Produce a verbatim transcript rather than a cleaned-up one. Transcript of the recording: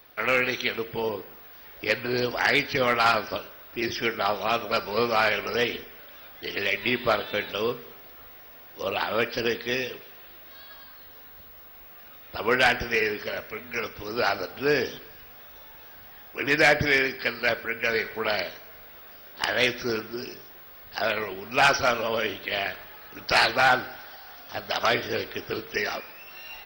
நடவடிக்கை எடுப்போம் என்று ஐக்கியவனாக பேசிவிட்டால் மாத்திர போதா என்பதை நீங்கள் எண்ணி பார்க்க வேண்டும். ஒரு அமைச்சருக்கு தமிழ்நாட்டிலே இருக்கிற பெண்கள் பொதுவானது வெளிநாட்டில் இருக்கின்ற பெண்களை கூட அழைத்து அவர்கள் உல்லாசம் அனுபவிக்க விட்டால்தான் அந்த அமைச்சருக்கு திருப்தியாகும்.